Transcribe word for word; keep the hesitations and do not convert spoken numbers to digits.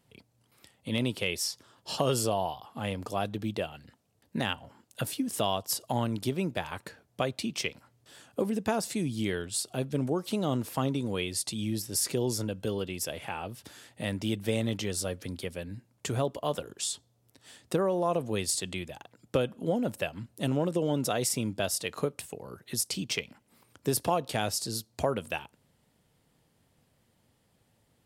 In any case, huzzah, I am glad to be done. Now, a few thoughts on giving back by teaching. Over the past few years, I've been working on finding ways to use the skills and abilities I have and the advantages I've been given to help others. There are a lot of ways to do that, but one of them, and one of the ones I seem best equipped for, is teaching. This podcast is part of that.